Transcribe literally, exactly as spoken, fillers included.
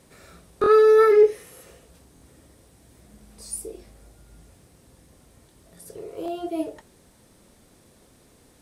Um, let's see. Is there anything?